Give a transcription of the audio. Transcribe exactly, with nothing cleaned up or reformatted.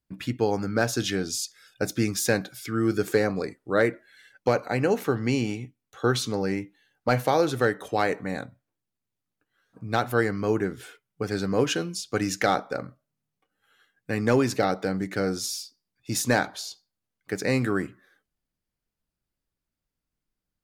people and the messages that's being sent through the family, right? But I know for me personally, my father's a very quiet man, not very emotive with his emotions, but he's got them. And I know he's got them because he snaps, gets angry.